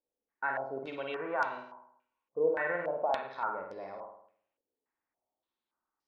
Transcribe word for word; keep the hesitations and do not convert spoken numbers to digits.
อ่านหนังสือพิมพ์วันนี้หรือยังรู้ไหมเรื่องน้องปลายเป็นข่าวใหญ่ไปแล้ว